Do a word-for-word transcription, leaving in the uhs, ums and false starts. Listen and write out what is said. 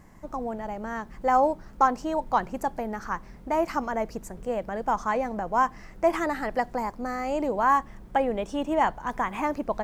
กังวลอะไรมากแล้วตอนที่ก่อนที่จะเป็นนะคะได้ทำอะไรผิดสังเกตมาหรือเปล่าคะอย่างแบบว่าได้ทานอาหารแปลกๆไหมหรือว่าไปอยู่ในที่ที่แบบอากาศแห้งผิดปก